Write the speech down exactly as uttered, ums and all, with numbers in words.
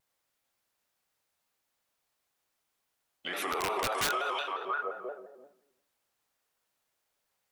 ليك في الهروب